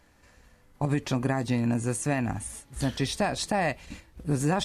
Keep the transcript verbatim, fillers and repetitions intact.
običnog građanina, za sve nas. Znači šta, šta je, zašto